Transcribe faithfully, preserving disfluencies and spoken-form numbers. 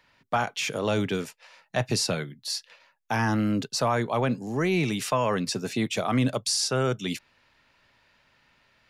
batch a load of episodes. And so I, I went really far into the future. I mean, absurdly.